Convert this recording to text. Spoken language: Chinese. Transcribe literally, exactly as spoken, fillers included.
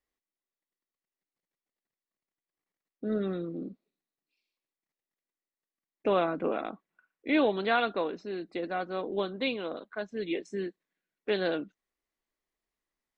嗯，对啊，对啊，因为我们家的狗也是结扎之后稳定了，但是也是变得